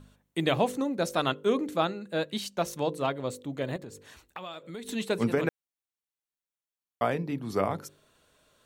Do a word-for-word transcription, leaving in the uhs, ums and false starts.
In der Hoffnung, dass dann, dann irgendwann äh, ich das Wort sage, was du gerne hättest. Aber möchtest du nicht, dass ich... Und wenn rein, den du sagst?